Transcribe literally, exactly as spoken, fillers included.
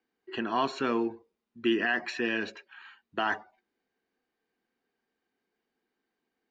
It can also be accessed by